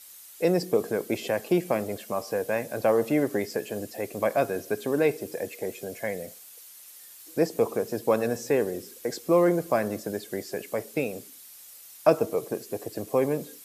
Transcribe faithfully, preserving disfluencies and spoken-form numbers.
In this booklet, we share key findings from our survey and our review of research undertaken by others that are related to education and training. This booklet is one in a series, exploring the findings of this research by theme. Other booklets look at employment,